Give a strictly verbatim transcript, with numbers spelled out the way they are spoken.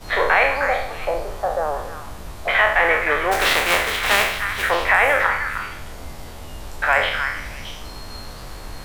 Zu eigenem Verständnis verdauen. Es hat eine biologische Wertigkeit, die von keinem reicht.